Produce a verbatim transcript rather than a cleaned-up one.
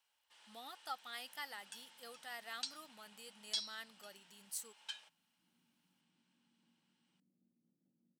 म तपाईँका लागि एउटा राम्रो मन्दिर निर्माण गरिदिन्छु।